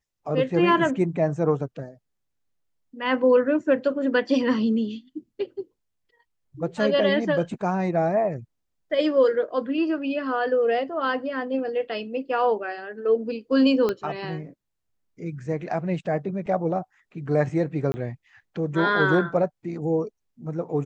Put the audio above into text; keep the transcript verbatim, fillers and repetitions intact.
और फिर उससे तो भी यार, स्किन कैंसर हो सकता है। मैं बोल रही हूँ फिर तो कुछ बचेगा ही नहीं। बच्चा ही अगर कहीं नहीं, ऐसा, बच कहाँ ही रहा है। सही बोल रहे हो, अभी जब ये हाल हो रहा है तो आगे आने वाले टाइम में क्या होगा यार, लोग बिल्कुल नहीं सोच रहे आपने हैं। एग्जैक्टली exactly, आपने स्टार्टिंग में क्या बोला कि ग्लेशियर पिघल रहे हैं, तो जो ओजोन हाँ। परत थी वो, मतलब